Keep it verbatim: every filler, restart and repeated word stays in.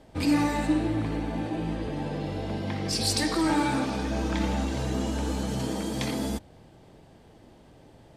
So stick around.